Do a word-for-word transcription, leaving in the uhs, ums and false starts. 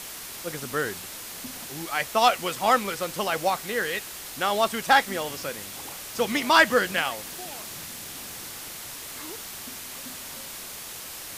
Look, it's a bird. Who I thought was harmless until I walked near it. Now it wants to attack me all of a sudden. So meet my bird now.